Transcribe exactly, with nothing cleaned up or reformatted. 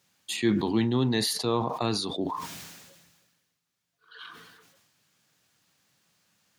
Monsieur Bruno Nestor Azerot.